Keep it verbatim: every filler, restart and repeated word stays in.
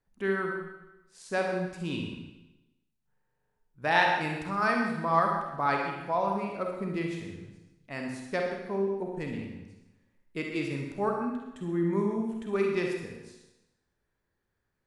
seventeen. That in times marked by equality of conditions and skeptical opinions, it is important to remove to a distance